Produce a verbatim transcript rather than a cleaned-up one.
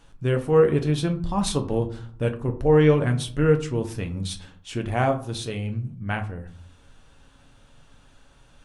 Therefore, it is impossible that corporeal and spiritual things should have the same matter.